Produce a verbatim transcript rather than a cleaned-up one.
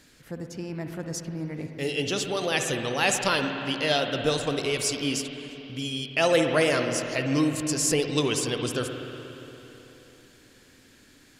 for the team and for this community. And, and just one last thing. The last time the, uh, the Bills won the A F C East, the L A Rams had moved to Saint Louis, and it was their